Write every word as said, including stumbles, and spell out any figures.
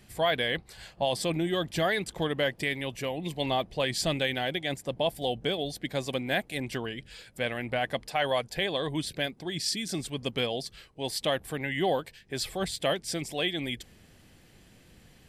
Friday. Also, New York Giants quarterback Daniel Jones will not play Sunday night against the Buffalo Bills because of a neck injury. Veteran backup Tyrod Taylor, who spent three seasons with the Bills, will start for New York, his first start since late in the